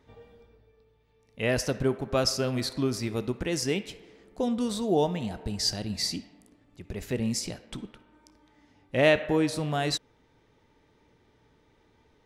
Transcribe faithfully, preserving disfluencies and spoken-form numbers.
Esta preocupação exclusiva do presente conduz o homem a pensar em si, de preferência a tudo. É, pois, o mais